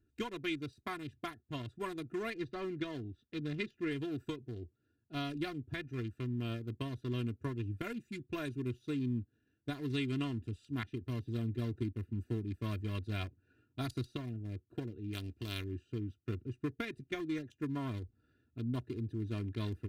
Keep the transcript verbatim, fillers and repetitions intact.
got to be the Spanish back pass, one of the greatest own goals in the history of all football. Uh, young Pedri from uh, the Barcelona prodigy. Very few players would have seen that was even on to smash it past his own goalkeeper from forty-five yards out. That's a sign of a quality young player who's, who's, pre- who's prepared to go the extra mile and knock it into his own goal. For